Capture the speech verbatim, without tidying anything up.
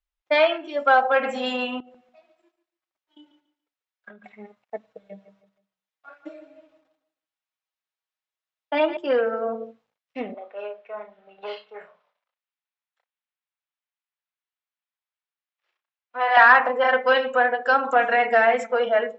Thank you papad ji. Thank you. मेरे आठ हजार कोइन पड़ कम पड़ रहे गाइस, कोई हेल्प